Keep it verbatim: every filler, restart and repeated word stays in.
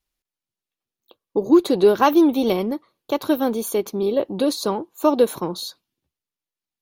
Route de Ravin-Vilaine, quatre-vingt-dix-sept mille deux cents Fort-de-France